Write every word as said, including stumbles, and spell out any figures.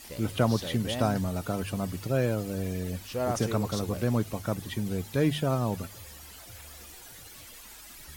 אלף תשע מאות תשעים ושתיים, הלהקה הראשונה ביטרייר, הוציאה כמה קלטות דמו, התפרקה ב-תשעים ותשע, או ב...